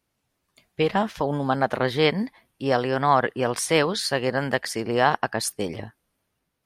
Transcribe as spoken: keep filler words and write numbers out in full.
Pere fou nomenat regent i Elionor i els seus s'hagueren d'exiliar a Castella.